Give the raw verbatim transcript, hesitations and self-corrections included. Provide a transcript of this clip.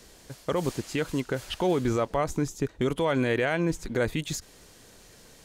робототехника, школа безопасности, виртуальная реальность, графический